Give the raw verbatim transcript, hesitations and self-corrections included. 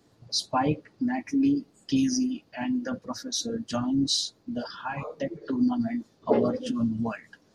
Spike, Natalie, Casey and the Professor joins the high-tech tournament, A Virtual World.